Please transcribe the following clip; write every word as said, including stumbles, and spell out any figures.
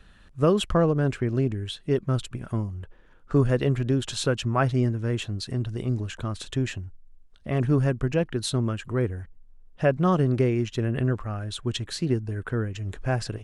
Those parliamentary leaders, it must be owned, who had introduced such mighty innovations into the English Constitution, and who had projected so much greater, had not engaged in an enterprise which exceeded their courage and capacity.